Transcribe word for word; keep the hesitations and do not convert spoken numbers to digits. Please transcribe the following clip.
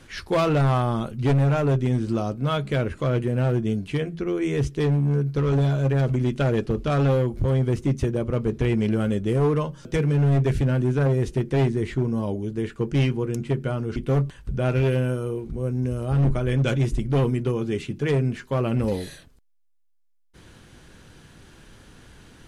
Școala generală din Zlatna, chiar școala generală din centru, este într-o reabilitare totală, cu o investiție de aproape trei milioane de euro. Termenul de finalizare este treizeci și unu august, deci copiii vor începe anul viitor, dar în anul calendaristic două mii douăzeci și trei în școala nouă.